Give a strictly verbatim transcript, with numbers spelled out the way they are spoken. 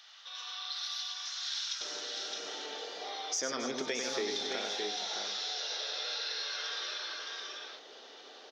Cena muito bem feita, cara.